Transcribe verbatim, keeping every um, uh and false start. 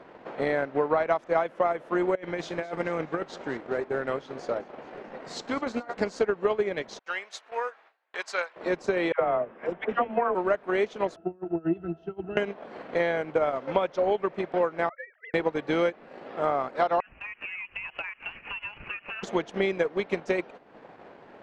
And we're right off the I five freeway, Mission Avenue and Brook Street, right there in Oceanside. Scuba's not considered really an extreme sport. It's a, it's a, uh, it's become more of a recreational sport where even children and uh, much older people are now able to do it uh, at our, which mean that we can take